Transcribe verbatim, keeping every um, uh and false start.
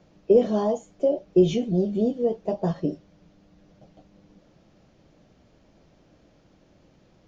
Éraste et Julie vivent à Paris.